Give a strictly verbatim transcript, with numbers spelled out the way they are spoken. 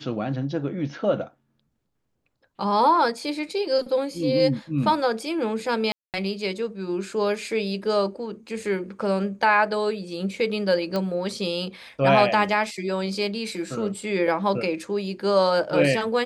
是完成这个预测的。哦，其实这个东西嗯嗯嗯，放到金融上面来理解，就比如说是一个固，就是可能大家都已经确定的一个模型，然后大对，家使用一些历史数是据，然后是，给出一个呃对。相关